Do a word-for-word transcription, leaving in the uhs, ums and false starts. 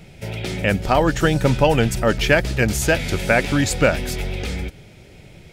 And powertrain components are checked and set to factory specs.